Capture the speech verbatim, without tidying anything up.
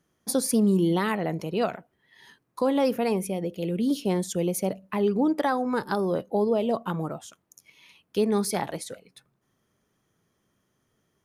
similar al anterior, con la diferencia de que el origen suele ser algún trauma o duelo amoroso que no se ha resuelto.